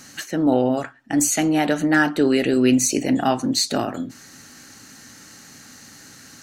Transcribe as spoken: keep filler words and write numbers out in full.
wrth y môr yn syniad ofnadwy i rywun sydd yn ofn storm.